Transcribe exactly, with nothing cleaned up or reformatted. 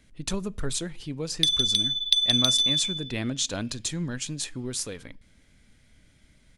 He told the purser he was his prisoner and must answer the damage done to two merchants who were slaving.